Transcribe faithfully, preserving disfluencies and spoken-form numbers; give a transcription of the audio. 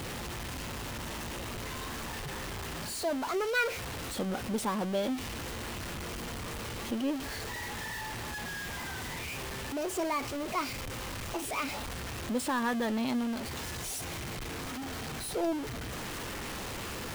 Soba naman. Soba, bisa habe. Sige. Besalatin ka. Esa. Bisa hada na ano na. Soba.